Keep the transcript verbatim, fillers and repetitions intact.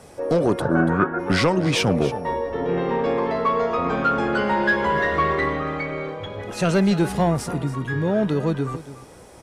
On retrouve Jean-Louis Chambon. Chers amis de France et du bout du monde, heureux de vous